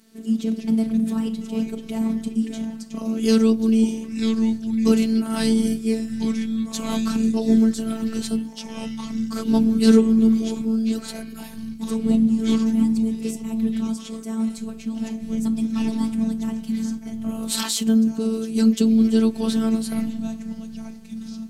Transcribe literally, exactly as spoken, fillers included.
Egypt and then invite Jacob down to Egypt. 여러분이 어린 나이에게 정확한 복음을 전하는 것은 그 복음 여러분도 모르는 역사인가요? So when you transmit this accurate gospel down to our children, something unimaginable like that can happen. 사실은 그 영적 문제로 고생하는 사람